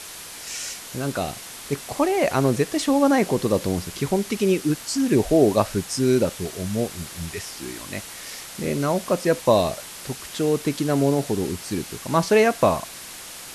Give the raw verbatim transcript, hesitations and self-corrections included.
なんか、で、これ、あの、絶対しょうがないことだと思うんですよ。基本的に映る方が普通だと思うんですよね。で、なおかつやっぱ、特徴的なものほど映るというか、まあ、それやっぱ、